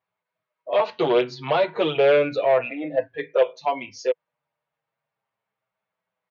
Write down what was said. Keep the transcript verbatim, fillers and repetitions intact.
Afterwards, Michael learns Arlene had picked up Tommy several